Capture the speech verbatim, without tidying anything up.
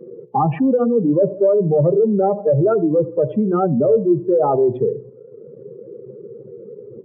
આશુરાનો દિવસ પણ મોહર્રમના પહેલા દિવસ પછીના નવ દિવસે આવે છે.